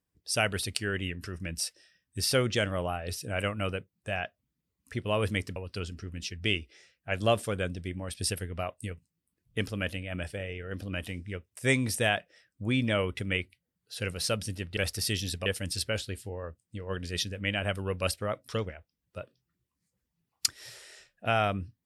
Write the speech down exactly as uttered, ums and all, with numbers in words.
cybersecurity improvements is so generalized. And I don't know that that people always make about what those improvements should be. I'd love for them to be more specific about, you know, implementing M F A or implementing, you know, things that we know to make sort of a substantive best decisions about difference, especially for, you know, organizations that may not have a robust pro- program. But um,